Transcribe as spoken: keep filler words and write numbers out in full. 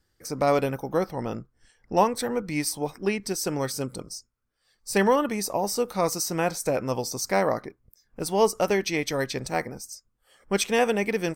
a bioidentical growth hormone, long-term abuse will lead to similar symptoms. Sanrollin abuse also causes somatostatin levels to skyrocket, as well as other G H R H antagonists, which can have a negative influence